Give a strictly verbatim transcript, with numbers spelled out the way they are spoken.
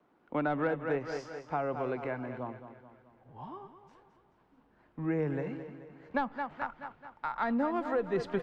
When I've read this parable again and gone, what? Really? Now, I know I've read this before.